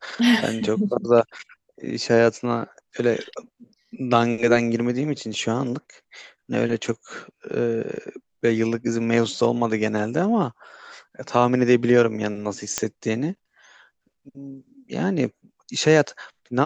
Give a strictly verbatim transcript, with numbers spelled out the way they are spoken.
Ben çok fazla iş hayatına öyle dangadan girmediğim için şu anlık ne öyle çok e, ve yıllık izin mevzusu olmadı genelde ama e, tahmin edebiliyorum yani nasıl hissettiğini. Yani iş hayat ne